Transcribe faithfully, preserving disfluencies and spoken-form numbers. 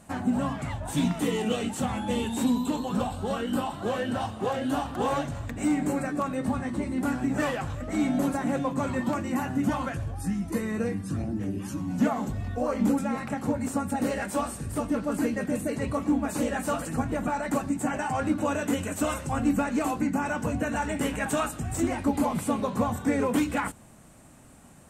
Fidèle jamais tout comme là, ouais là, ouais là, ouais là, ouais. 이물에 떠내 보내기니 만디네야 이물에 해먹걸린 보니 한디 영배 지대를 Yo, oi mula ka koni sontalera tos Sotil po zeina te zeina ko tu machera tos Kondia vara goti tada oli pora nega tos Oni varia obi para poita lale nega tos Si eko kom songo gof pero vika